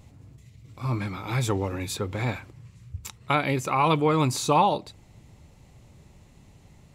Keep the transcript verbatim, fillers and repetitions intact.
Oh man, my eyes are watering so bad. Uh, it's olive oil and salt.